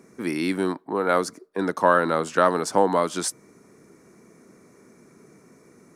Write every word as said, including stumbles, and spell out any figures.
Even when I was in the car and I was driving us home, I was just